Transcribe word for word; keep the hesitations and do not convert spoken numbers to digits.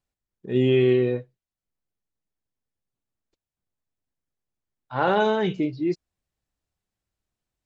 E... Ah, entendi.